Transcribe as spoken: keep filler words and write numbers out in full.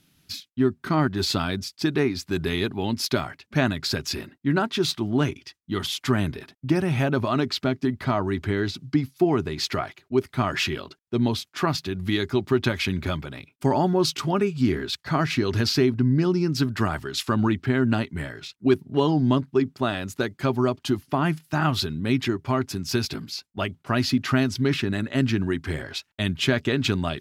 Your car decides today's the day it won't start. Panic sets in. You're not just late, you're stranded. Get ahead of unexpected car repairs before they strike with CarShield, the most trusted vehicle protection company. For almost twenty years, CarShield has saved millions of drivers from repair nightmares with low monthly plans that cover up to five thousand major parts and systems, like pricey transmission and engine repairs and check engine light